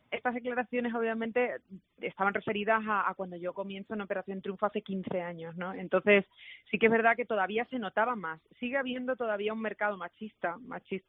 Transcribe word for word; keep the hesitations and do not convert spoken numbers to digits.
Estas declaraciones obviamente estaban referidas a, a cuando yo comienzo en Operación Triunfo hace quince años, ¿no? Entonces sí que es verdad que todavía se notaba más. Sigue habiendo todavía un mercado machista, machista